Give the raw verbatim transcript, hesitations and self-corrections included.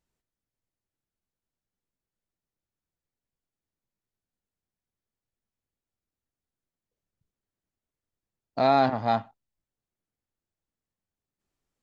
Ah, ajá.